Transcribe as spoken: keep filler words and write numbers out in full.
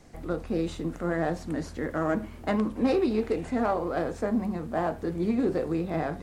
location for us, Mister Owen. And maybe you could tell uh, something about the view that we have